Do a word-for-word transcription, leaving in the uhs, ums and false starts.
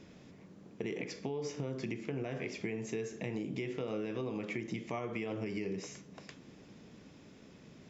but it exposed her to different life experiences and it gave her a level of maturity far beyond her years.